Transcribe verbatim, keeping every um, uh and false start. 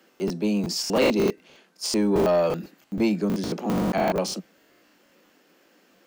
is being slated to uh, be Gunther's opponent at WrestleMania.